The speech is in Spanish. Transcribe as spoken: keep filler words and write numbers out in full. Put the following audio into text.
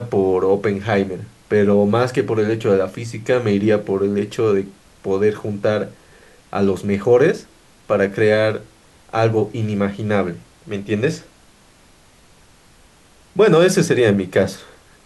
por Oppenheimer, pero más que por el hecho de la física, me iría por el hecho de poder juntar a los mejores para crear algo inimaginable, ¿me entiendes? Bueno, ese sería mi caso.